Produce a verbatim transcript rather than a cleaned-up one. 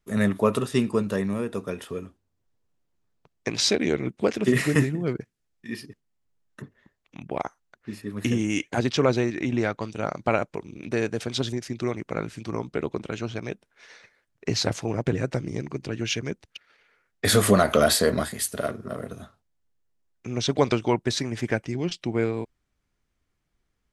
En el cuatrocientos cincuenta y nueve toca el suelo. ¿En serio? ¿En el Sí, cuatrocientos cincuenta y nueve? sí, sí, Buah. sí, sí, es muy heavy. Y has hecho las de Ilia contra, para, por- de defensa sin cinturón y para el cinturón, pero contra Josh Emmett. Esa fue una pelea también contra Josh Emmett. Eso fue una clase magistral, la verdad. No sé cuántos golpes significativos tuve